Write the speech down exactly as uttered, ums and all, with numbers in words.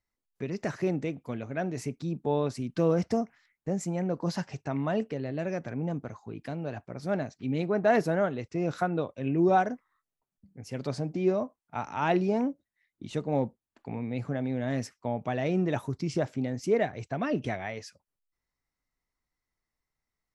Pero esta gente, con los grandes equipos y todo esto, está enseñando cosas que están mal, que a la larga terminan perjudicando a las personas. Y me di cuenta de eso, ¿no? Le estoy dejando el lugar, en cierto sentido, a, a alguien, y yo como, como me dijo un amigo una vez, como paladín de la justicia financiera, está mal que haga eso.